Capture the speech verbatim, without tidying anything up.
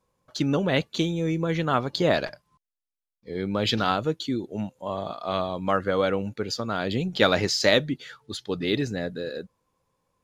que não é quem eu imaginava que era. Eu imaginava que um, a, a Mar-Vell era um personagem que ela recebe os poderes, né, da,